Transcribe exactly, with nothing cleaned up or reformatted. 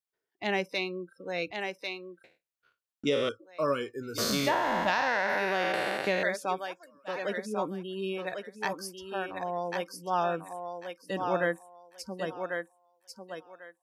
And I think, like, and I think... Yeah, but, like, alright, in the same... Yeah, better, like, give yourself, like, but, like, if you don't need, like, if you don't external, need, like, love, like, in order to, like, order to, like, order